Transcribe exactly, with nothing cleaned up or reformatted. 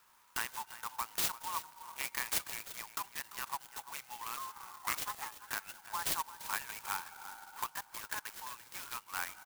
Tại vùng đồng bằng sông Cửu Long ngày càng xuất hiện nhiều công trình giao thông có quy mô lớn, để phá ngăn rãnh qua sông phải lũy phà, khoảng cách giữa các địa phương như gần lại